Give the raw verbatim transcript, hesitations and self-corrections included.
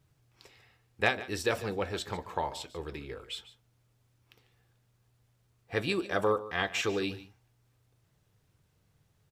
That is definitely what has come across over the years. Have you ever actually